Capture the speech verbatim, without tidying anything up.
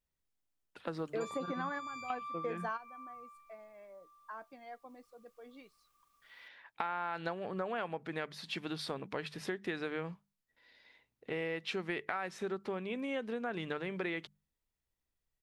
Trazodona. Eu sei que não é uma dose pesada, mas é, a apneia começou depois disso. Ah, não, não é uma apneia obstrutiva do sono, pode ter certeza, viu? É, deixa eu ver. Ah, é serotonina e adrenalina, eu lembrei aqui.